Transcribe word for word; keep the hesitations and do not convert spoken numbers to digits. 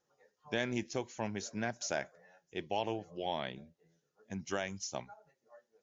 Then he took from his knapsack a bottle of wine, and drank some.